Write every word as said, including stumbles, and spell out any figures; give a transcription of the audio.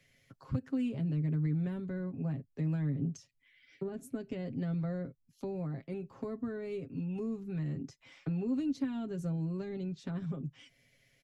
quickly and they're going to remember what they learned. Let's look at number four, incorporate movement. A moving child is a learning child.